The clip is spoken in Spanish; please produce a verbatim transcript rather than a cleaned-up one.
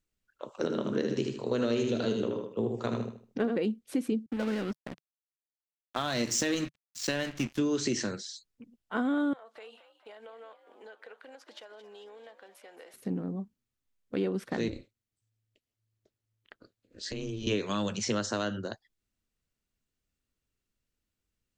No fue el nombre del disco. Bueno, ahí lo, ahí lo, lo buscamos. Ok, sí, sí, lo voy a buscar. Ah, es setenta y dos Seasons. Ah, ok. Ya no, no, no, creo que no he escuchado ni una canción de este nuevo. Voy a buscarlo. Sí, sí, wow, buenísima esa banda.